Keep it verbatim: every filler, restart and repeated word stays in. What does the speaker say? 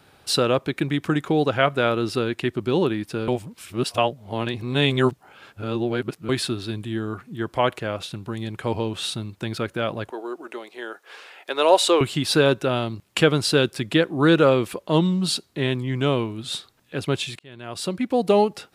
setup, it can be pretty cool to have that as a capability to style on your uh, the way voices into your your podcast and bring in co-hosts and things like that, like what we're, we're doing here. And then also he said, um, Kevin said to get rid of ums and you knows as much as you can. Now, some people don't